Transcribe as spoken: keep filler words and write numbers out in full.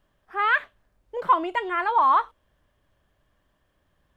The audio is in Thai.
ฮะมึงของมีแต่งงานแล้วเหรอ